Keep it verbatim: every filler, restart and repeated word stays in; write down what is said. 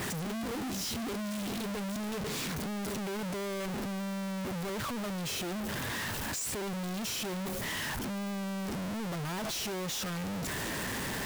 люди вихованіші, сильніші, багатші, що